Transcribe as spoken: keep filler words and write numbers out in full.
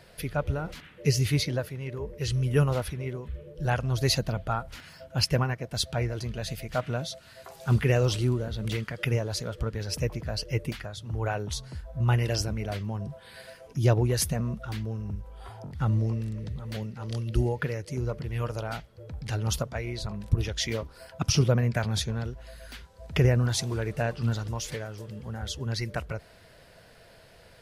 Ficable, és difícil definir-ho, és millor no definir-ho, l'art no es deixa atrapar, estem en aquest espai dels inclassificables, amb creadors lliures, amb gent que crea les seves pròpies estètiques, ètiques, morals, maneres de mirar el món, i avui estem amb un, amb un, amb un, amb un duo creatiu de primer ordre del nostre país, amb projecció absolutament internacional, creant unes singularitats, unes atmosferes, un, unes, unes interpretacions